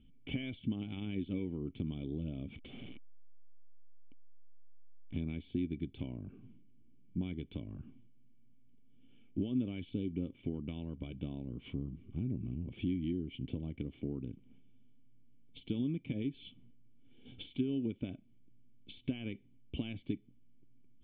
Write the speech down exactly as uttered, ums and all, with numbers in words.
cast my eyes over to my left, and I see the guitar, my guitar, one that I saved up for dollar by dollar for, I don't know, a few years until I could afford it. Still in the case, still with that static plastic